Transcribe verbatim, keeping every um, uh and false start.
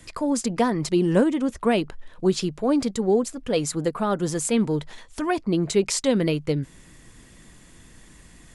caused a gun to be loaded with grape, which he pointed towards the place where the crowd was assembled, threatening to exterminate them.